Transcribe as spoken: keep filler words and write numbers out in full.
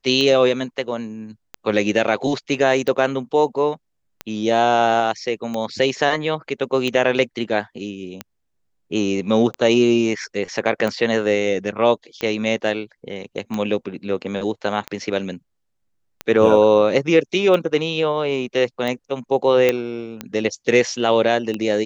partí obviamente con, con la guitarra acústica y tocando un poco, y ya hace como seis años que toco guitarra eléctrica y, y me gusta ahí eh, sacar canciones de, de rock, heavy metal, eh, que es como lo, pri- lo que me gusta más principalmente. Claro. Pero es divertido, entretenido y te desconecta un poco del, del estrés laboral del día a día.